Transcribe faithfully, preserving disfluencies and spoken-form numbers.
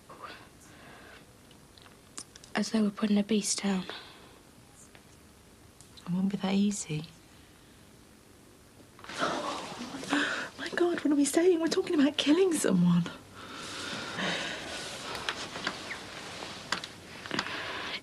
As though we're putting a beast down. It won't be that easy. Oh, my God, what are we saying? We're talking about killing someone.